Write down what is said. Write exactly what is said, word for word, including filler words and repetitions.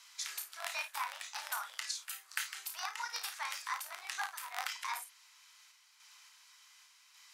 to protect talent and knowledge. P M Modi defined Atmanirbhar Bharat as